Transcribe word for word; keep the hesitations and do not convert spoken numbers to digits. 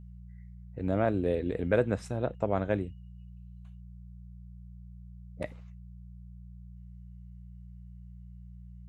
انما ال- ال- البلد نفسها لا طبعا غاليه. يعني